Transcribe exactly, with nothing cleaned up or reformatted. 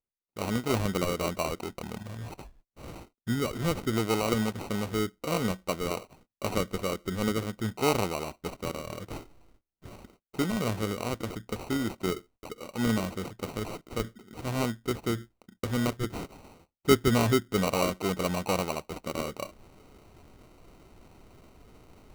Vähän niin kuin hankala jotain taikuutta mennään. Ja yhdeksänkymmentäluvulla oli muuten sellaisia kannattavia asioita säättiin. Se oli tehty korvalappisteräitä. Siinä oli se aika sitten syystyä ominaisesti tässä. Sehän oli tietysti esimerkiksi hyttynä hyttynä rajat kuuntelemaan korvalappisteräitä.